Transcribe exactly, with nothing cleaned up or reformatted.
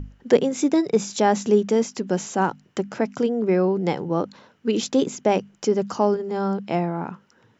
The incident is just latest to Basque, the crackling rail network, which dates back to the colonial era.